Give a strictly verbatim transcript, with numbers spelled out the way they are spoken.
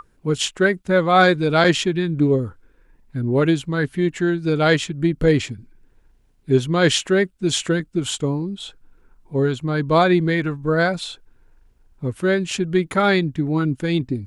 What strength have I that I should endure? And what is my future that I should be patient? Is my strength the strength of stones? Or is my body made of brass? A friend should be kind to one fainting,